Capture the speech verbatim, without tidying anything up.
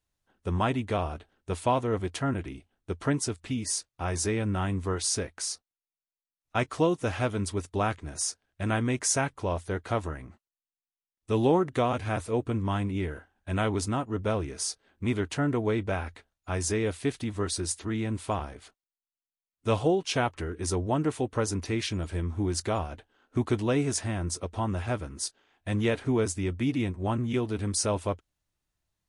The mighty God, the Father of eternity, the Prince of Peace, Isaiah nine verse six. I clothe the heavens with blackness, and I make sackcloth their covering. The Lord God hath opened mine ear, and I was not rebellious, neither turned away back, Isaiah fifty verses three and five. The whole chapter is a wonderful presentation of Him who is God, who could lay His hands upon the heavens, and yet who as the obedient one yielded Himself up